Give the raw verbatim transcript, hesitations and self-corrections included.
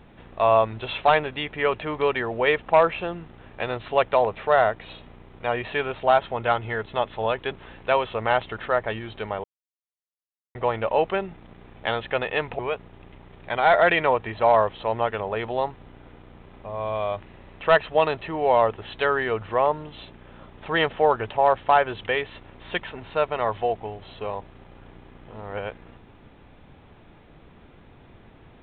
Um, just find the D P O two, go to your wave portion, and then select all the tracks. Now you see this last one down here, it's not selected. That was the master track I used in my... I'm going to open, and it's going to import it. And I already know what these are, so I'm not going to label them. Uh, tracks one and two are the stereo drums, three and four are guitar, five is bass, six and seven are vocals, so... Alright.